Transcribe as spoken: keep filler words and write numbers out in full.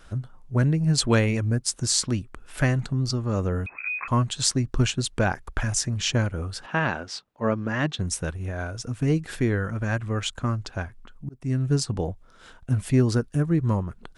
Wending his way amidst the sleep, phantoms of others, consciously pushes back passing shadows, has, or imagines that he has, a vague fear of adverse contact with the invisible, and feels at every moment